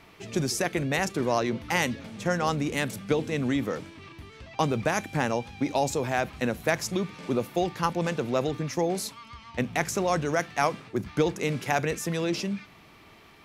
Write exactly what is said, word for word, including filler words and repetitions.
to the second master volume and turn on the amp's built-in reverb. On the back panel, we also have an effects loop with a full complement of level controls, an X L R direct out with built-in cabinet simulation,